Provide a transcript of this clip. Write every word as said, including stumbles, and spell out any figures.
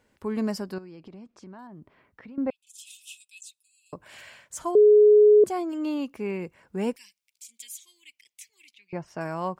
볼륨에서도 얘기를 했지만 그린벨트 지역이어가지고 서울 굉장히 그 외곽 진짜 서울의 끄트머리 쪽이었어요.